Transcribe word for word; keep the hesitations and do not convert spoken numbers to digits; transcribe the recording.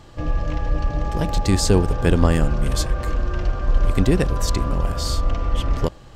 I'd like to do so with a bit of my own music. You can do that with SteamOS.